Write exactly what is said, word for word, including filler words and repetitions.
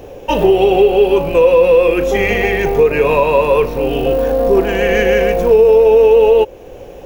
Ночи пряжу придет.